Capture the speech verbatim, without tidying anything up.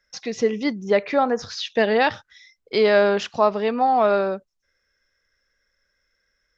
parce que c'est le vide, il n'y a qu'un être supérieur. Et euh, je crois vraiment. euh,